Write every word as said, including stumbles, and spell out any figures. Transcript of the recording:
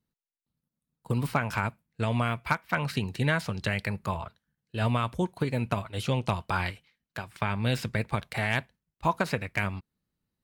คุณผู้ฟังครับเรามาพักฟังสิ่งที่น่าสนใจกันก่อนแล้วมาพูดคุยกันต่อในช่วงต่อไปกับ Farmer Space Podcast เพราะเกษตรกรรม